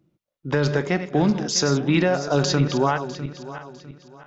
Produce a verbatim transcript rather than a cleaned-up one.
Des d'aquest punt s'albira el santuari.